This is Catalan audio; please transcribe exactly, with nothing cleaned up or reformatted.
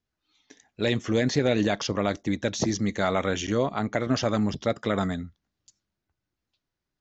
La influència del llac sobre l'activitat sísmica a la regió encara no s'ha demostrat clarament.